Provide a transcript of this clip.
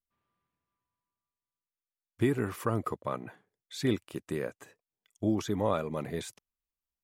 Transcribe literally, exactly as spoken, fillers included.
Peter Frankopan, Silkkitiet, uusi maailmanhistoria.